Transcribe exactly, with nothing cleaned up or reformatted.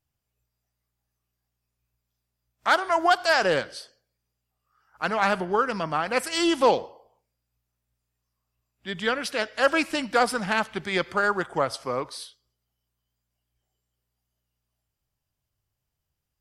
I don't know what that is. I know I have a word in my mind. That's evil. Did you understand? Everything doesn't have to be a prayer request, folks.